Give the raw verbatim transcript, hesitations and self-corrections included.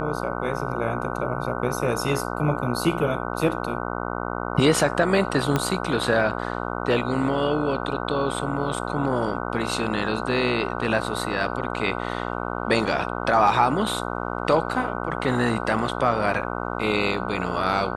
O sea, pues se levanta, trabaja, o sea, pues así es como que un ciclo, ¿no? ¿Cierto? Sí, exactamente, es un ciclo, o sea, de algún modo u otro todos somos como prisioneros de, de la sociedad porque, venga, trabajamos, toca porque necesitamos pagar, eh, bueno, agua